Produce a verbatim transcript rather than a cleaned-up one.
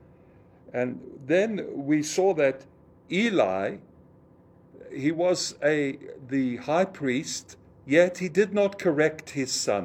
And then we saw that Eli, he was a the high priest, yet he did not correct his son.